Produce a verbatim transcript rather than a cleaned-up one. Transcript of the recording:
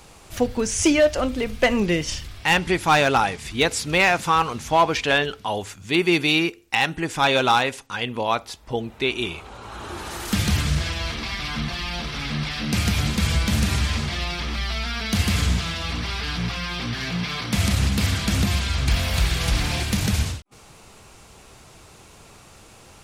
Fokussiert und lebendig. Amplify Your Life. Jetzt mehr erfahren und vorbestellen auf w w w punkt amplify your life ein wort punkt de.